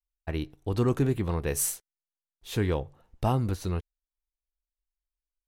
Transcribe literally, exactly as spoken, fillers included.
あり驚くべきものです。主よ、万物の